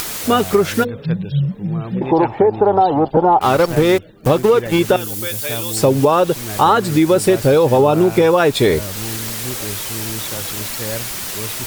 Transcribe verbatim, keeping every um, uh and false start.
કૃષ્ણ કુરુક્ષેત્રના યુદ્ધના આરંભે ભગવદ્ ગીતા રૂપે થયેલો સંવાદ આ જ દિવસે થયો હોવાનું કહેવાય છે.